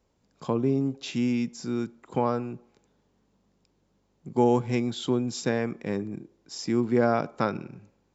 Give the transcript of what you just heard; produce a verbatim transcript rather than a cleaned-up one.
Colin Qi Zhe Quan Goh Heng Soon Sam and Sylvia Tan